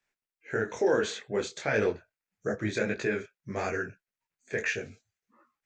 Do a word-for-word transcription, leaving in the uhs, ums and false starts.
Her course was titled Representative Modern Fiction.